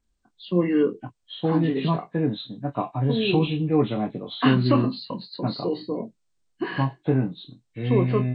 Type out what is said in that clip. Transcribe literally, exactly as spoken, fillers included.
そういう感じでした。そういう決まってるんですね。なんか、あれです、精進料理じゃないけど、そういう、そうそうそうそう。なんか、決まってるんですね。そう、ちょっと